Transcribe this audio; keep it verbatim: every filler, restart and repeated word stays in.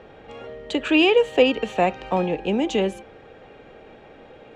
To create a fade effect on your images,